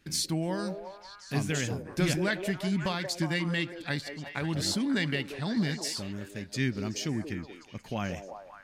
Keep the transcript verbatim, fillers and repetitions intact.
store? Is there? Sure. A, does yeah. electric e-bikes? Do they make? I I would assume they make helmets. I don't know if they do, but I'm sure we could acquire